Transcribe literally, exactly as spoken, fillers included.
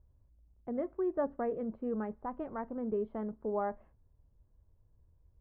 And this leads us right into my second recommendation for